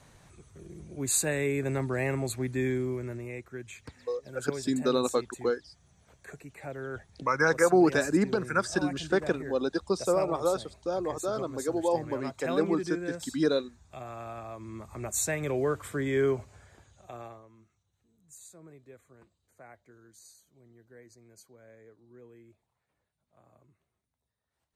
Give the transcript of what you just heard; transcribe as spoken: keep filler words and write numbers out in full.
we say the number of animals we do and then the acreage, and there's always a tendency to cookie cutter. بعدها جابوا تقريبا في نفس اللي مش فاكر ولا دي قصه بقى لوحدها شفتها لوحدها لما جابوا بقى هم بيتكلموا الست الكبيره. I'm not saying it'll work for you. Um, so many different factors when you're grazing this way. It really um,